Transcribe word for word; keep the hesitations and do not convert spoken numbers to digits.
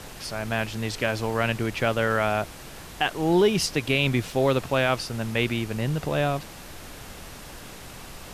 So I imagine these guys will run into each other uh, at least a game before the playoffs and then maybe even in the playoffs.